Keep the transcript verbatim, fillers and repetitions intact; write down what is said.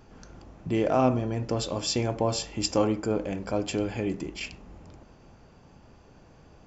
they are mementos of Singapore's historical and cultural heritage